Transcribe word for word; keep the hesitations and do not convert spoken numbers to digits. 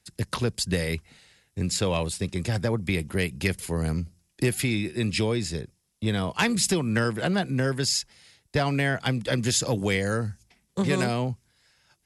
eclipse day. And so I was thinking, God, that would be a great gift for him if he enjoys it. You know, I'm still nervous. I'm not nervous down there. I'm I'm just aware, mm-hmm. you know.